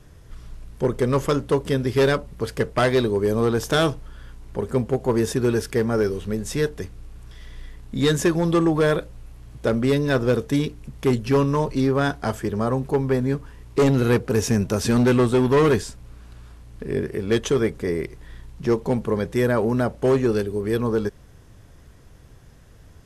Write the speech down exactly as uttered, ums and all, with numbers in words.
porque no faltó quien dijera pues que pague el gobierno del estado, porque un poco había sido el esquema de dos mil siete. Y en segundo lugar, también advertí que yo no iba a firmar un convenio en representación de los deudores. El, el hecho de que yo comprometiera un apoyo del gobierno del estado